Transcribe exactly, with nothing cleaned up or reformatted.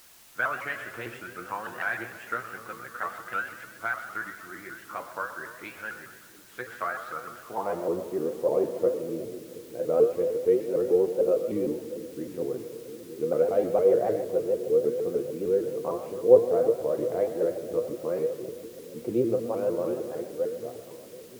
Valley Transportation has been hauling ag and construction equipment across the country for the past thirty-three years. Call Parker at eight hundred, six five seven, four nine one zero for all your trucking needs. At Valley Transportation, our goal is to help you reach your word. No matter how you buy your ag equipment, whether it's from a dealer, an auction, or private party, AgDirect can help you finance it. You can even apply online at ag direct dot com.